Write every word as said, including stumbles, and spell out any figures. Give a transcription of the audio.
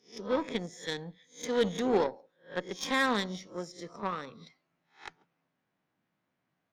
Wilkinson to a duel, but the challenge was declined.